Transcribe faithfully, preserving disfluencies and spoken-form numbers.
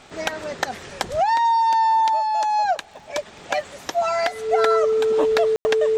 There with them. Woo! It's, it's Forrest Gump!